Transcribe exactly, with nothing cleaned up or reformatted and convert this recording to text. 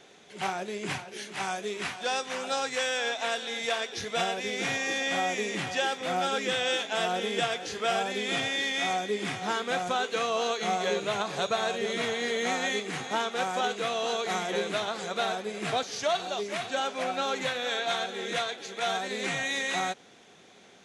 علی علی جوونای علی اکبری جوونای علی اکبری همه فدایی رهبری همه فدایی رهبری ماشاءالله جوونای علی اکبری